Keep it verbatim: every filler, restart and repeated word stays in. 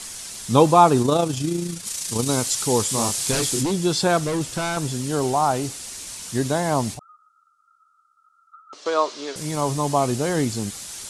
nobody loves you, when that's, of course, not the case. But you just have those times in your life, you're down. Felt, you know, you know, if nobody there, he's in